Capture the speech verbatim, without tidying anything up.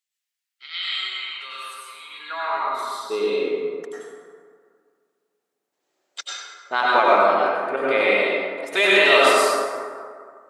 Sí. No me acuerdo, creo que estoy entre dos.